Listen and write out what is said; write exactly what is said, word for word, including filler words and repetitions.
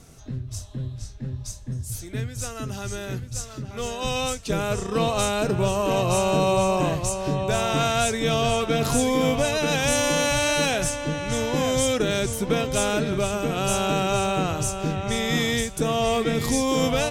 سینه میزنن همه نوکر رو ارباب، دریاب خوبه نورت به قلبم، میتاب خوبه